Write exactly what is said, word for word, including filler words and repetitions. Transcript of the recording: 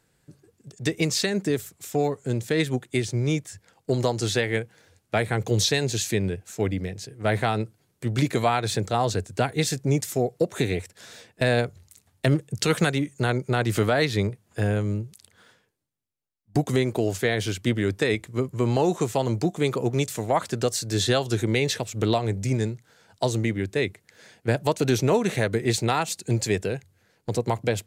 de incentive voor een Facebook is niet om dan te zeggen, wij gaan consensus vinden voor die mensen. Wij gaan publieke waarden centraal zetten. Daar is het niet voor opgericht. Uh, en terug naar die, naar, naar die verwijzing. Um, boekwinkel versus bibliotheek. We, we mogen van een boekwinkel ook niet verwachten dat ze dezelfde gemeenschapsbelangen dienen als een bibliotheek. We, wat we dus nodig hebben is naast een Twitter, want dat mag best